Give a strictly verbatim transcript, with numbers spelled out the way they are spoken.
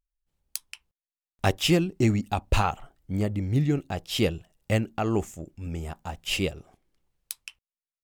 Achiel ewi apar nyadi milion achiel en alufu mia achiel.